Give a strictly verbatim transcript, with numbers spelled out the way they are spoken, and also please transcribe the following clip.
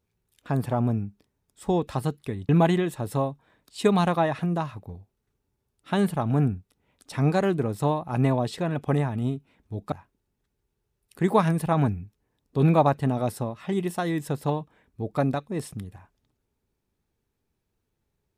한 사람은 소 다섯 개, 열 마리를 사서 시험하러 가야 한다 하고, 한 사람은 장가를 들어서 아내와 시간을 보내야 하니 못 가. 그리고 한 사람은 논과 밭에 나가서 할 일이 쌓여 있어서 못 간다고 했습니다.